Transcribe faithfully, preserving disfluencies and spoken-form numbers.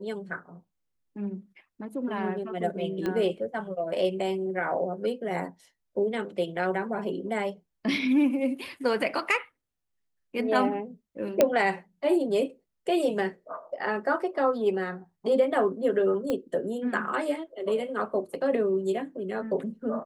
nhân thọ. Ừ. Nói chung là nhưng mà đợt này nghỉ việc cứ xong rồi em đang rầu không biết là cuối năm tiền đâu đóng bảo hiểm đây. Rồi sẽ có cách, yên yeah. tâm. Ừ. Nói chung là cái gì nhỉ, cái gì mà à, có cái câu gì mà đi đến đầu nhiều đường gì tự nhiên ừ. tỏ vậy, là đi đến ngõ cụt sẽ có đường gì đó thì nó cũng